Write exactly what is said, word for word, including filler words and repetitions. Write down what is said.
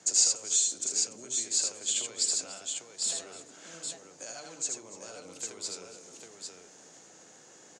It's a selfish, it's a, it would be a selfish choice to not sort of, I wouldn't say we wouldn't let him if there was a,